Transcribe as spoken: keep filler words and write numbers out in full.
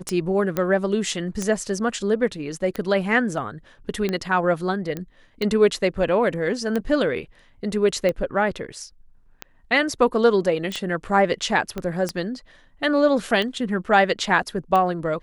born of a revolution possessed as much liberty as they could lay hands on, between the Tower of London, into which they put orators, and the pillory, into which they put writers. Anne spoke a little Danish in her private chats with her husband, and a little French in her private chats with Bolingbroke,